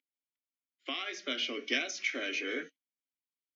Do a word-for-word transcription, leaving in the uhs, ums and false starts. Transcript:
Five special guest treasure